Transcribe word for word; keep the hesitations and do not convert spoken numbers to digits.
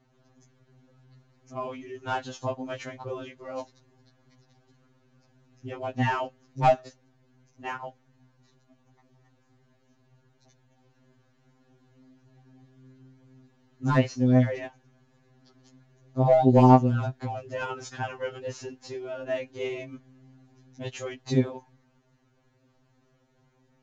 Oh, you did not just fumble my tranquility, bro. Yeah, what now? What? Now? Nice new area. The whole lava going down is kind of reminiscent to uh, that game, Metroid two.